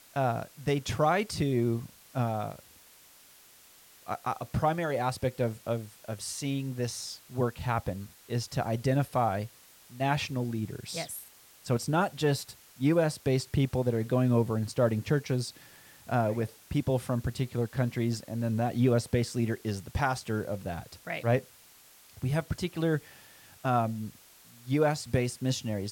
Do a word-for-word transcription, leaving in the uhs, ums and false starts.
uh, they try to uh, a, a primary aspect of, of of seeing this work happen is to identify national leaders. Yes. So it's not just U S based people that are going over and starting churches uh, with people from particular countries, and then that U S based leader is the pastor of that. Right. Right. We have particular um, U S based missionaries